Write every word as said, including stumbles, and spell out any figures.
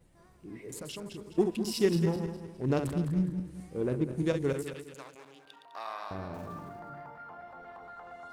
Sachant qu'officiellement, on attribue euh, la découverte de la série à